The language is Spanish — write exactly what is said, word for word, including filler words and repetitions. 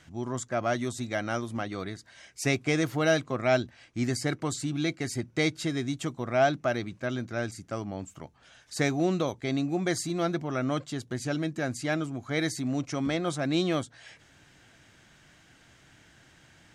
burros, caballos y ganados mayores, se quede fuera del corral y, de ser posible, que se teche de dicho corral para evitar la entrada del citado monstruo. Segundo, que ningún vecino ande por la noche, especialmente ancianos, mujeres y mucho menos a niños.